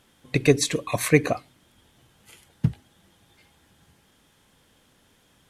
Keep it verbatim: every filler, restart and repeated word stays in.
Tickets to Africa.